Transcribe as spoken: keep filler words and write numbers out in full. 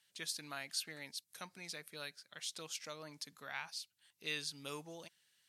just in my experience, companies I feel like are still struggling to grasp is mobile.